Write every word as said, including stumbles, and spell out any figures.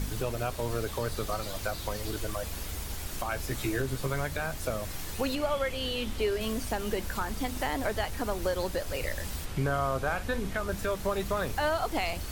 building up over the course of, I don't know, at that point it would have been like five, six years or something like that. So were you already doing some good content then, or did that come a little bit later? No, that didn't come until twenty twenty. Oh, okay.